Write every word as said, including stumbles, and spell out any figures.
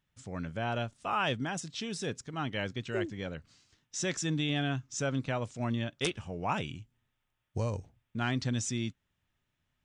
Four, Nevada. Five, Massachusetts. Come on, guys, get your act together. Six, Indiana. Seven, California. Eight, Hawaii. Whoa. Nine, Tennessee.